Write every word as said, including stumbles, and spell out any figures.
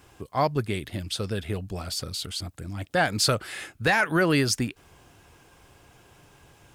obligate him so that he'll bless us or something like that. And so that really is the